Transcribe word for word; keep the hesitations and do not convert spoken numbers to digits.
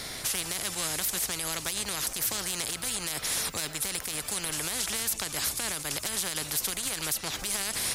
في النائب ورقم ثمانية وأربعين واحتفاظ نائبين، وبذلك يكون المجلس قد احترم الآجال الدستورية المسموح بها